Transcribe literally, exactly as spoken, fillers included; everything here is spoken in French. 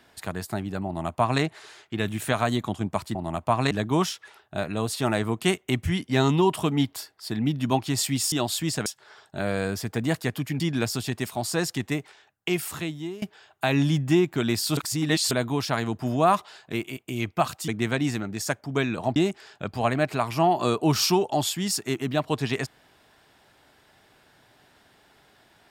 Giscard d'Estaing, évidemment, on en a parlé. Il a dû faire railler contre une partie, on en a parlé, de la gauche. Euh, là aussi, on l'a évoqué. Et puis, il y a un autre mythe. C'est le mythe du banquier suisse. En Suisse, euh, c'est-à-dire qu'il y a toute une partie de la société française qui était effrayée à l'idée que les socialistes de la gauche arrivent au pouvoir et, et, et partis avec des valises et même des sacs poubelles remplis pour aller mettre l'argent euh, au chaud en Suisse et, et bien protégé.